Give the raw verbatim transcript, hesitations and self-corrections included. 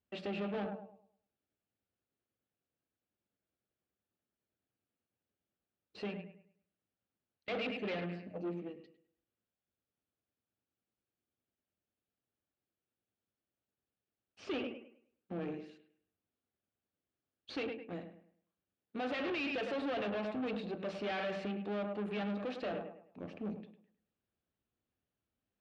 Está jogando? Sim. É diferente, é diferente. Sim, não é isso. Sim, é. Mas é bonito essa zona, eu gosto muito de passear assim por, por Viana do Castelo. Gosto muito.